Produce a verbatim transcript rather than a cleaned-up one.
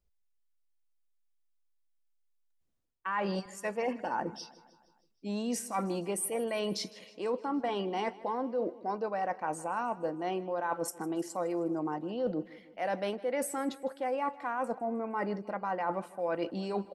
Ah, isso é verdade. Isso, amiga, excelente. Eu também, né? Quando, quando eu era casada, né, e morávamos também só eu e meu marido, era bem interessante, porque aí a casa, como meu marido trabalhava fora e eu